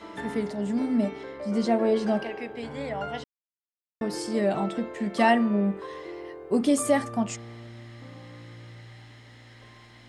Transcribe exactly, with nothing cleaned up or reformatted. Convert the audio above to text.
J'ai fait le tour du monde, mais j'ai déjà voyagé dans quelques pays. Et en vrai, j'ai aussi euh, un truc plus calme où, ok, certes, quand tu